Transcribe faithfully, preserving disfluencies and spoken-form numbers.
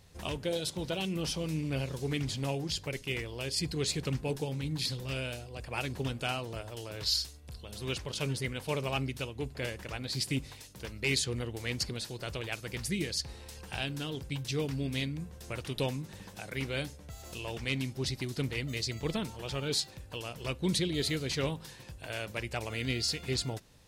El que escoltaran no són arguments nous perquè la situació tampoc, o almenys la, la que varen comentar la, les, les dues persones, diguem-ne, fora de l'àmbit de la CUP que, que van assistir, també són arguments que hem escoltat al llarg d'aquests dies. En el pitjor moment per tothom arriba l'augment impositiu també més important. Aleshores, la, la conciliació d'això eh, veritablement és, és molt